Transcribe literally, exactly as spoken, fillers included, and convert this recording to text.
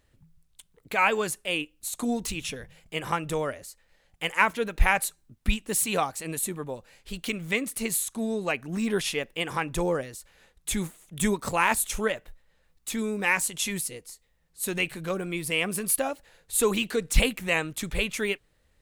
Guy was a school teacher in Honduras. And after the Pats beat the Seahawks in the Super Bowl, he convinced his school like leadership in Honduras to f- do a class trip to Massachusetts so they could go to museums and stuff, so he could take them to Patriot.